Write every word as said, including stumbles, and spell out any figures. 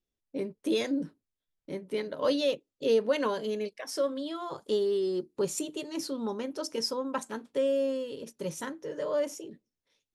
Entiendo, entiendo. Oye, eh, bueno, en el caso mío, eh, pues sí tiene sus momentos que son bastante estresantes, debo decir.